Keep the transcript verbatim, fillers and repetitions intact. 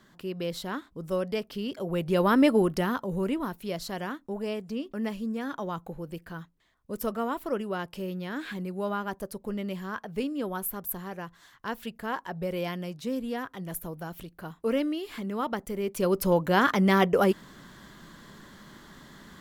kĩmbeca, ũthondeki, wendia wa mĩgũnda, ũhũri wa biacara, ũgendi, na hinya wa kũhũthĩka. Ũtonga wa bũrũri wa Kenya nĩguo wa gatatũ kũneneha thĩinĩ wa Sub-Sahara Africa mbere ya Nigeria na South Africa. Ũrĩmi nĩ wambatĩrĩtie ũtonga na andũ